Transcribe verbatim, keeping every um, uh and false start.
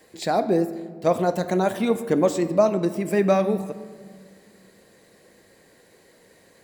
שבת, תוכן התקנה חיוב, כמו שהתברנו בסעיפי בארוכה.